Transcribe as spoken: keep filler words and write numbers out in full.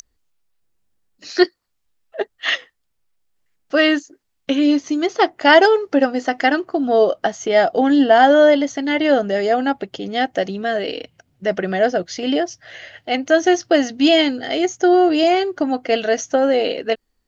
Pues, eh, sí me sacaron, pero me sacaron como hacia un lado del escenario donde había una pequeña tarima de de primeros auxilios. Entonces, pues bien, ahí estuvo bien, como que el resto de de